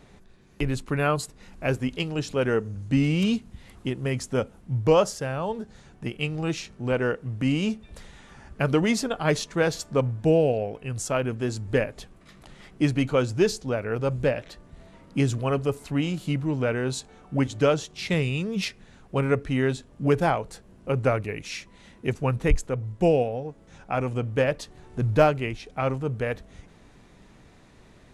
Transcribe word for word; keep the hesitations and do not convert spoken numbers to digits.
It is pronounced as the English letter B. It makes the B sound, the English letter B. And the reason I stress the ball inside of this bet is because this letter, the bet, is one of the three Hebrew letters which does change when it appears without a dagesh. If one takes the ball out of the bet, the dagesh out of the bet,